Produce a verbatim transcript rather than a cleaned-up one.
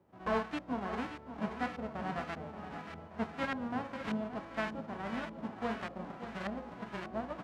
Autismo Madrid está preparada para ello. Gestionan más de quinientos casos al año y cuenta con profesionales especializados